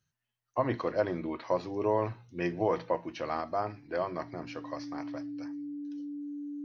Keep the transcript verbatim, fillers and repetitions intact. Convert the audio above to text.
Amikor elindult hazulról, még volt papucs a lábán, de annak nem sok hasznát vette.